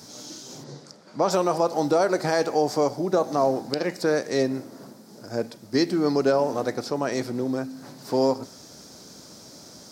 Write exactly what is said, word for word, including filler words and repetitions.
Was er nog wat onduidelijkheid over hoe dat nou werkte in het Betuwe-model, laat ik het zo maar even noemen, voor